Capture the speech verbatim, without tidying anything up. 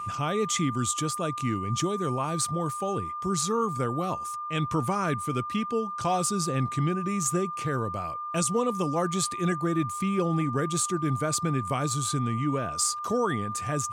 High achievers just like you enjoy their lives more fully, preserve their wealth, and provide for the people, causes, and communities they care about. As one of the largest integrated fee-only registered investment advisors in the U S, Corient has